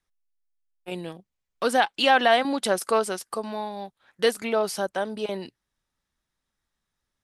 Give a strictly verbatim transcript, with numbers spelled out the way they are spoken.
Ay, no. O sea, y habla de muchas cosas, como desglosa también